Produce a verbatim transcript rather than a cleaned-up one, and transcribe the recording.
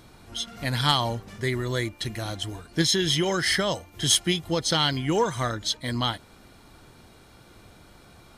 and how they relate to God's Word. This is your show to speak what's on your hearts and minds.